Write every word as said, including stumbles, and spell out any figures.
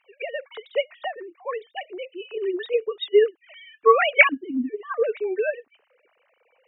get up to six seven for a second if he was able to. But right now things are not looking good.